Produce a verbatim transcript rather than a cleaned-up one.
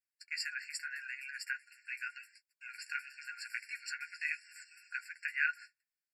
que se registran en la isla están complicando los tráficos de los efectivos. Háblame de un fuego que afecta ya